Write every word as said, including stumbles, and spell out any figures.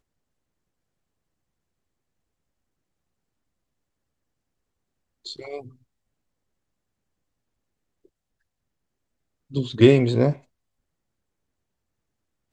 Sim, dos games, né?